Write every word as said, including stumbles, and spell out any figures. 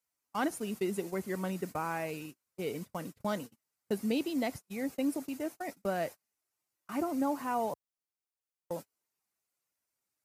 honestly, is it worth your money to buy it in twenty twenty? Because maybe next year things will be different, but I don't know how